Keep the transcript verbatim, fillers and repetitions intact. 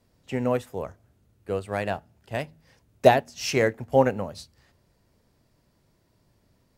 to your noise floor. Goes right out, okay? That's shared component noise.